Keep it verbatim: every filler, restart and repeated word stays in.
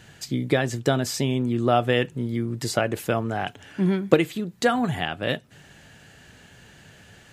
So you guys have done a scene, you love it, you decide to film that. Mm-hmm. But if you don't have it,